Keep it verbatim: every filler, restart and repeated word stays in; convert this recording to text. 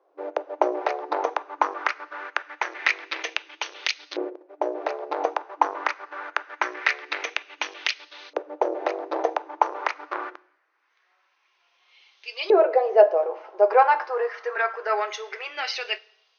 W imieniu organizatorów, do grona których w tym roku dołączył Gminny Ośrodek